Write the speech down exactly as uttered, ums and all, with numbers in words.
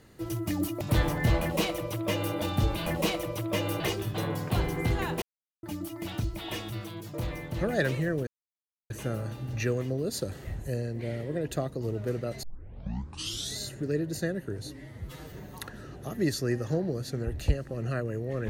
All right, I'm here with, with uh, Joe and Melissa, and uh, we're going to talk a little bit about related to Santa Cruz. Obviously, the homeless in their camp on Highway one